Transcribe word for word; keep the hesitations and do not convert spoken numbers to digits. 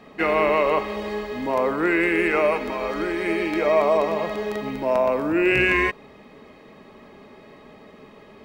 Maria, Maria, Maria.